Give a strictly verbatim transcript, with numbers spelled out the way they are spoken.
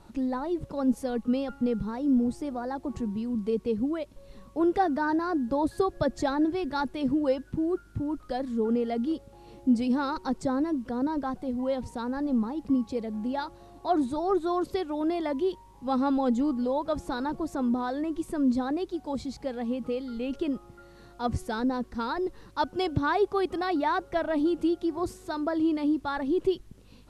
Live concert में अपने भाई मूसेवाला को ट्रिब्यूट देते हुए उनका गाना दो सौ पचानवे गाते हुए फूट फूट कर रोने लगी। जी हां, अचानक गाना गाते हुए अफसाना ने माइक नीचे रख दिया और जोर जोर से रोने लगी। वहां मौजूद लोग अफसाना को संभालने की समझाने की कोशिश कर रहे थे, लेकिन अफसाना खान अपने भाई को इतना याद कर रही थी कि वो संभल ही नहीं पा रही थी।